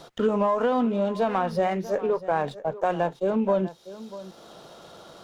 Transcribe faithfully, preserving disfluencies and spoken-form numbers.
Promou reunions amb els ens locals per tal de fer un bon